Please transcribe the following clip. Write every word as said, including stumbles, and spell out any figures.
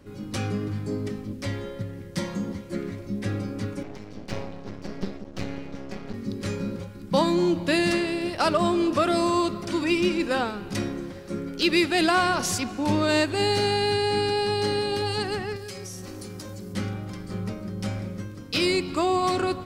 Ponte al hombro tu vida y vívela si puedes. Y corta